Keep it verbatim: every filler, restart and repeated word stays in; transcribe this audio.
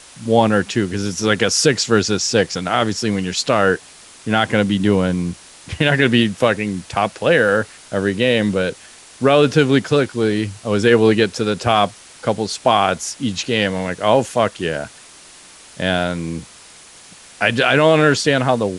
one or two, because it's like a six versus six. And obviously when you start, you're not going to be doing, you're not going to be fucking top player every game, but relatively quickly, I was able to get to the top couple spots each game. I'm like, oh, fuck yeah. And I, I don't understand how the